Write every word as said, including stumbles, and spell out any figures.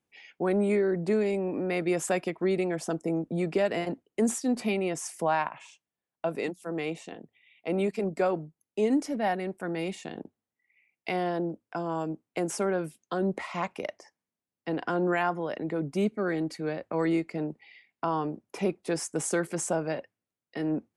When you're doing maybe a psychic reading or something, you get an instantaneous flash of information, and you can go into that information and um, and sort of unpack it and unravel it and go deeper into it, or you can um, take just the surface of it and